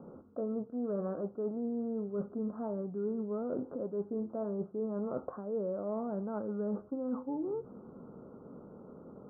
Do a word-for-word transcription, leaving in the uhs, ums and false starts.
technically when I'm actually working hard and doing work, at the same time I'm saying I'm not tired at all, I'm not resting at home.